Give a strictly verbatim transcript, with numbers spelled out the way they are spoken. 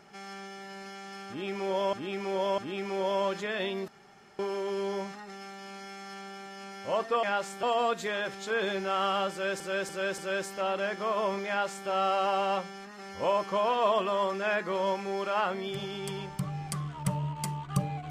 i młodzieńcu. Oto miasto, dziewczyna ze, ze, ze, ze starego miasta, okolonego murami.